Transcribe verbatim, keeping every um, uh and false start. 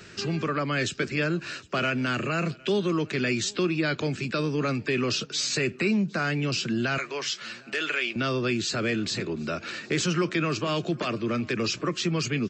Un programa especial para narrar todo lo que la historia ha concitado durante los setenta años largos del reinado de Isabel segunda. Eso es lo que nos va a ocupar durante los próximos minutos.